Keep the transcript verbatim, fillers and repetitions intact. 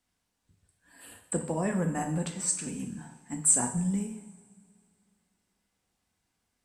The boy remembered his dream, and suddenly